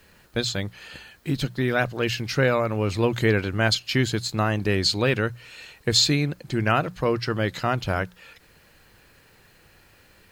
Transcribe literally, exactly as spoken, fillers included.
missing. He took the Appalachian Trail and was located in Massachusetts nine days later. If seen, do not approach or make contact.